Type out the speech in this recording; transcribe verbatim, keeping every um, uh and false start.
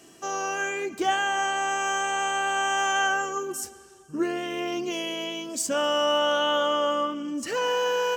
Bells ringing sometime.